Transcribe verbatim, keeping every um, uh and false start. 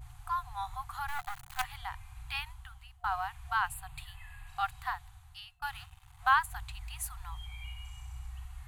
ଏକ ମହୋଘର ଅର୍ଥ ହେଲା ଟେନ୍ ଟୁ ଦି ପାୱାର ବାଷଠି, ଅର୍ଥାତ୍ ଏକରେ ବାଷଠିଟି ଶୂନ।